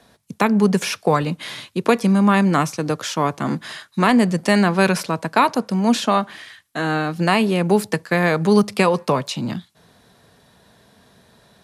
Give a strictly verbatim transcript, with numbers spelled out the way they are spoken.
І так буде в школі. І потім ми маємо наслідок, що там в мене дитина виросла така-то, тому що е, в неї був таке, було таке оточення.